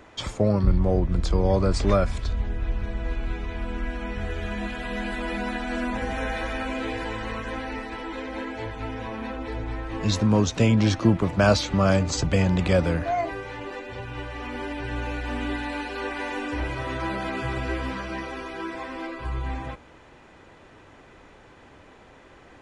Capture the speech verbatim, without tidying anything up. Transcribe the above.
form and mold until all that's left is the most dangerous group of masterminds to band together.